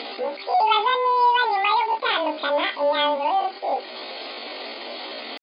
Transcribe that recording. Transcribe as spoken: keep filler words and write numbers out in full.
twibaza niba nyuma yo gutandukana imyanzuro y'urukiko